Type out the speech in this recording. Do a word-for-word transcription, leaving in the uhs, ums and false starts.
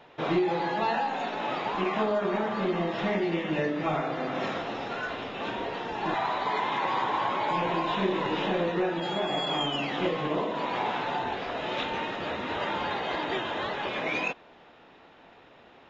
Review of the class before working and turning in their cards. Making sure that the show runs right on schedule.